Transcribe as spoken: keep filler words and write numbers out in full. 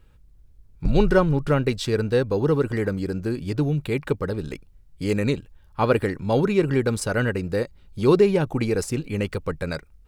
மூன்றாம் நூற்றாண்டைச் சேர்ந்த பவுரவர்களிடம் இருந்து எதுவும் கேட்கப்படவில்லை, ஏனெனில் அவர்கள் மௌரியர்களிடம் சரணடைந்த யோதேயா குடியரசில் இணைக்கப்பட்டனர்.